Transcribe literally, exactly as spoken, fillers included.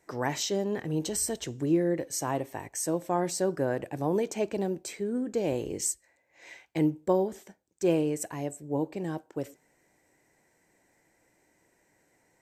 aggression. I mean, just such weird side effects. So far, so good. I've only taken them two days, and both days I have woken up with